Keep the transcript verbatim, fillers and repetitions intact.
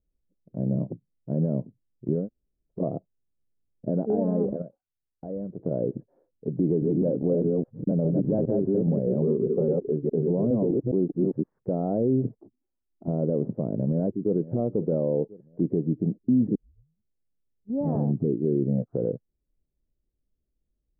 I know. I know. You're in a spot. And, yeah. I, and, I, and I, I empathize because it got where the and I'm exactly the same way. And we're like, as, as long as it was disguised, uh, that was fine. I mean, I could go to Taco Bell because you can easily yeah. um, that you're eating a critter.